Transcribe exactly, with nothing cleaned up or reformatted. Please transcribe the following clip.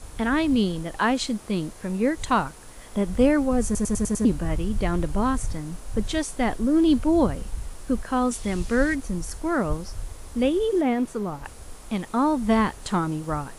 And I mean that I should think from your talk that there wasn't anybody down to Boston but just that loony boy who calls them birds and squirrels Lady Lancelot, and all that Tommy rot.